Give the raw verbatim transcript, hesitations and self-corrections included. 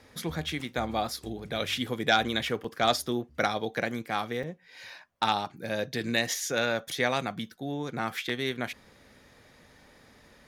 Posluchači, vítám vás u dalšího vydání našeho podcastu Právo k ranní kávě a dnes přijala nabídku návštěvy v naší